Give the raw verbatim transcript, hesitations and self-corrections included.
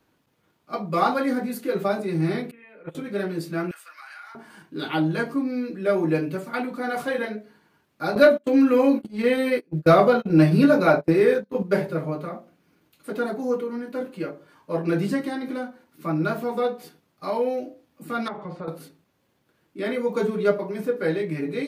अब बाद वाली हदीस के अल्फाज ये हैं कि रसूल करीम इस्लाम ने फरमाया लअल्लकुम लौ लन तफअलू काना खैरन, अगर तुम लोग ये गावल नहीं लगाते तो बेहतर होता। फतरकू हो तो उन्होंने तर्क किया, और नतीजा क्या निकला? फनफदत औ फनक़सत, यानी वो खजूर या पकने से पहले गिर गई